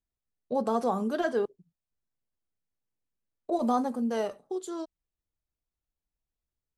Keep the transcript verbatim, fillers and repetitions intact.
어, 나도 안 그래도, 어, 나는 근데 호주,